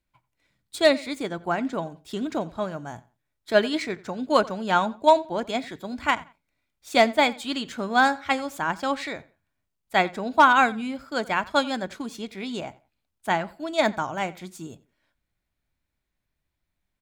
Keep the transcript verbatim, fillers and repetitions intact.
劝世界的观众、听众朋友们，这里是中国中央广播电视总台。现在距离春晚还有仨小时，在中华儿女阖家团圆的除夕之夜，在虎年到来之际，